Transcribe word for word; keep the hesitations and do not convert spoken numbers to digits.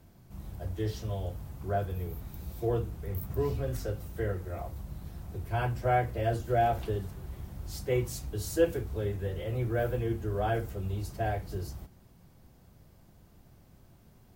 additional revenue for improvements at the fairground. The contract, as drafted, states specifically that any revenue derived from these taxes